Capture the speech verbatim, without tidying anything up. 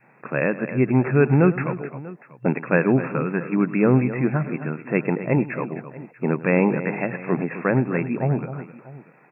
declared that he had incurred no trouble, and declared also that he would be only too happy to have taken any trouble in obeying a behest from his friend Lady Ongar.